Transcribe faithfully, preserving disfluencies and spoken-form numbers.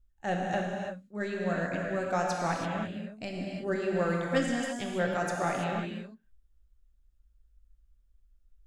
of, of where you were and where God's brought you, and where you were in your business and where God's brought you.